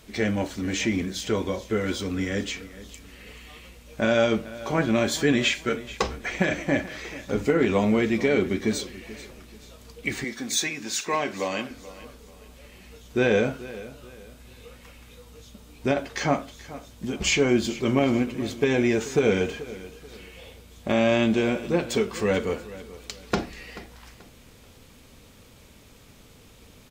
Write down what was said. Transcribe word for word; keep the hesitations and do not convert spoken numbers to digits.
It came off the machine, it's still got burrs on the edge. Uh, quite a nice finish, but a very long way to go, because if you can see the scribe line there, that cut that shows at the moment is barely a third, and uh, that took forever.